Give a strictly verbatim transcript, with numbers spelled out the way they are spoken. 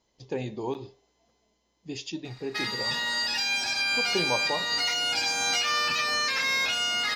Esse trem idoso? Vestido em preto e branco? Você tem uma foto?